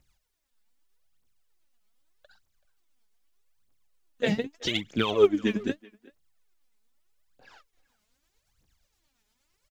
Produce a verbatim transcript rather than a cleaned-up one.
Evet, keyifli olabilirdi.